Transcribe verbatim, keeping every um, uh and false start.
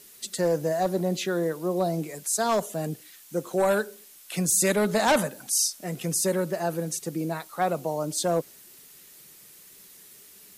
to the evidentiary ruling itself, and the court considered the evidence and considered the evidence to be not credible. And so